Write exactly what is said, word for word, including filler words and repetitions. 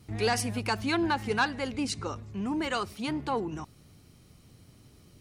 Clasificación nacional del disco, número ciento uno.